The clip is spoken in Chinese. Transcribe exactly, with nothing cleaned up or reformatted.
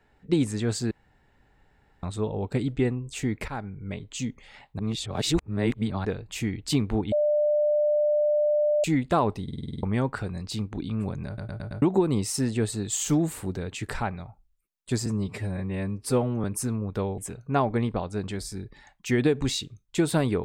例子就是想说我可以一边去看美剧，那你喜欢美剧的去进步英剧到底有没有可能进步英文呢？如果你是就是舒服的去看哦，就是你可能连中文字幕都，那我跟你保证就是绝对不行，就算有